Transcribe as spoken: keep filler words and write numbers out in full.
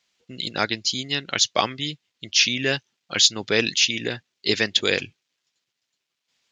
in Argentinien als Bambi, in Chile als Nobel Chile, evtl.